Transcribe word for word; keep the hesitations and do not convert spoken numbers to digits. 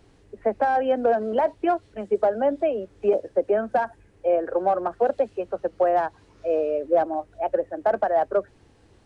se está viendo en lácteos principalmente, y se piensa, el rumor más fuerte es que esto se pueda, eh, digamos, acrecentar para la próxima